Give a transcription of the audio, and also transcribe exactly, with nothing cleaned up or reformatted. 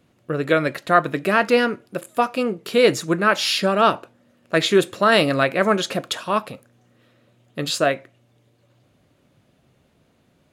really good on the guitar, but the goddamn, the fucking kids would not shut up. Like, she was playing, and, like, everyone just kept talking. And just, like,